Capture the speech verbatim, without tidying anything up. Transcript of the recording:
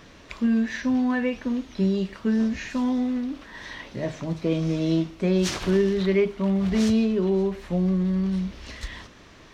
Cruchon avec mon petit cruchon, la fontaine était creuse, elle est tombée au fond.